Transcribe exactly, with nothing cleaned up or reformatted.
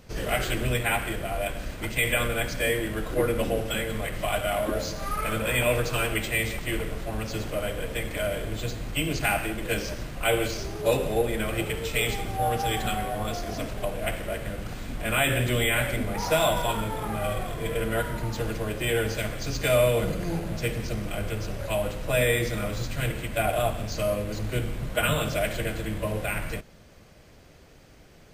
We were actually really happy about it. We came down the next day, we recorded the whole thing in like five hours, and then you know, over time we changed a few of the performances, but I, I think uh, it was just, he was happy because I was local, you know, he could change the performance anytime he wanted, so he doesn't have to call the actor back in. And I had been doing acting myself on the, on the, at American Conservatory Theater in San Francisco, and, and taking some, I've done some college plays, and I was just trying to keep that up, and so it was a good balance. I actually got to do both acting